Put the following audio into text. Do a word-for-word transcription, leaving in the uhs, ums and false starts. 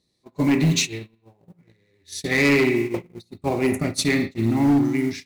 come dicevo, se questi poveri pazienti non riuscissero